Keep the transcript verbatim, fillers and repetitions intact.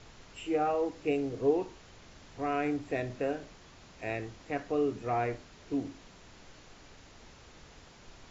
Cheow Keng Road, Prime Centre and Keppel Drive two.